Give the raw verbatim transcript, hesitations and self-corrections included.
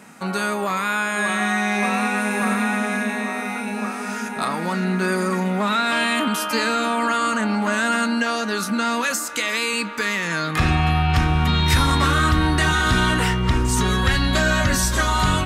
Wonder why, I wonder why I'm still running when I know there's no escaping.